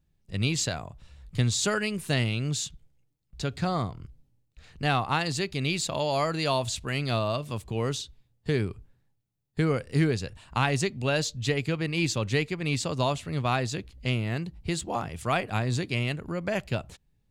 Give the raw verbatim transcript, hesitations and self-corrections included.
and Esau concerning things to come. Now, Isaac and Esau are the offspring of, of course, who? Who, are, who is it? Isaac blessed Jacob and Esau. Jacob and Esau, the offspring of Isaac and his wife, right? Isaac and Rebekah.